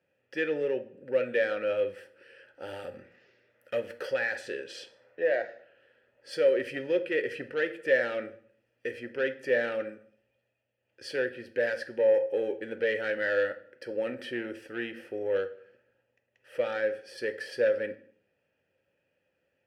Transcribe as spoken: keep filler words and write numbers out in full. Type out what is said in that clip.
did a little rundown of um, of classes. Yeah. So if you look at if you break down if you break down Syracuse basketball in the Boeheim era to one, two, three, four, five, six, seven,